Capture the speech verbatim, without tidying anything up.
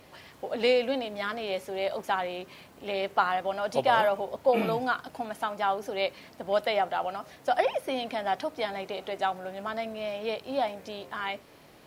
ဟိုအလေးလွင့်နေများနေရဆိုတဲ့ဥစ္စာတွေလည်းပါတယ်ပေါ့နော်အဓိကကတော့ဟိုအကုန်လုံးကအခွန်မဆောင်ကြဘူးဆိုတဲ့သဘောတက်ရောက်တာပေါ့နော်ဆိုတော့အဲ့ဒီအစီရင်ခံစာထုတ်ပြန်လိုက်တဲ့အတွက်ကြောင့်မလို့မြန်မာနိုင်ငံရဲ့ E I D I